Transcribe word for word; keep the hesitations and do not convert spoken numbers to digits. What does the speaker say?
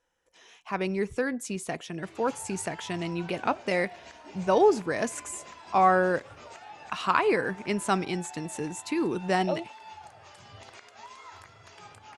Having your third C-section or fourth C-section and you get up there, those risks are higher in some instances too than Oh.